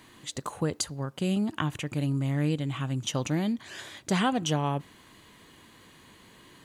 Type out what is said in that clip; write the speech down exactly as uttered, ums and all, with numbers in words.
to quit working after getting married and having children, to have a job